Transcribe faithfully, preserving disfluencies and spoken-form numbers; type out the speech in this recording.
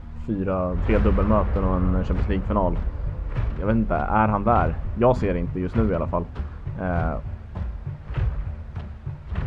fyra, tre dubbelmöten och en Champions League-final. Jag vet inte, är han där? Jag ser det inte just nu i alla fall. Eh,